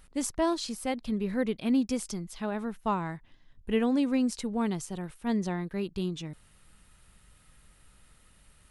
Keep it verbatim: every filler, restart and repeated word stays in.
This bell, she said, can be heard at any distance, however far, but it only rings to warn us that our friends are in great danger.